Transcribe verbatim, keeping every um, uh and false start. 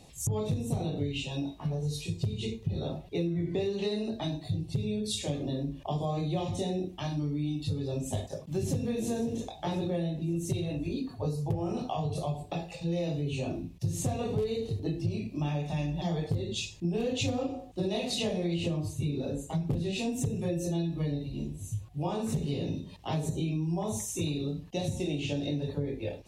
Sport in Celebration and as a strategic pillar in rebuilding and continued strengthening of our yachting and marine tourism sector. The Saint Vincent and the Grenadines Sailing Week was born out of a clear vision to celebrate the deep maritime heritage, nurture the next generation of sailors, and position Saint Vincent and Grenadines once again as a must-sail destination in the Caribbean.